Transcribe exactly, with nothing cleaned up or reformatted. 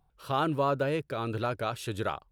خانوادۂ کاندھلہ کا شجرہ